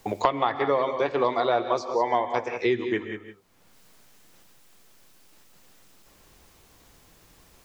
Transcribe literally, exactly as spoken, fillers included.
مقنع كده وقام داخل وقام قلع الماسك وقام فاتح ايده كده.